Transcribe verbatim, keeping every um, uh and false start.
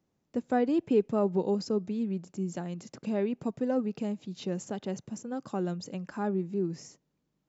The Friday paper will also be redesigned to carry popular weekend features such as personal columns and car reviews